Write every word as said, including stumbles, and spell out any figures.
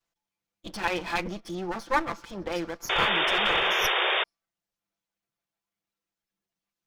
Itai Hagiti was one of King David's early generals.